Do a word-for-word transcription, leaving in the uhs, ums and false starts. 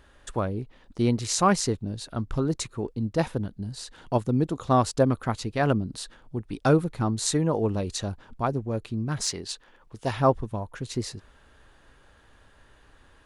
This way, the indecisiveness and political indefiniteness of the middle-class democratic elements would be overcome sooner or later by the working masses with the help of our criticism.